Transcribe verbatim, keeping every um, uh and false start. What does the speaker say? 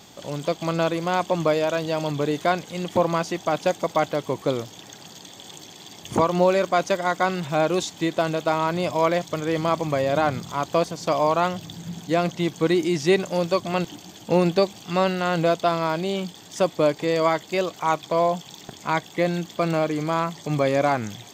untuk menerima pembayaran yang memberikan informasi pajak kepada Google. Formulir pajak akan harus ditandatangani oleh penerima pembayaran atau seseorang yang diberi izin untuk men untuk menandatangani sebagai wakil atau agen penerima pembayaran.